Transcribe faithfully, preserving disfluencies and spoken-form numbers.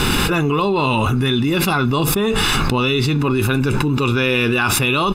En globo del diez al doce podéis ir por diferentes puntos de, de Azeroth